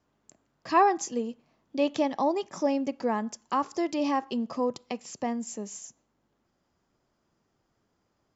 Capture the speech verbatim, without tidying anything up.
Currently, they can only claim the grant after they have incurred expenses.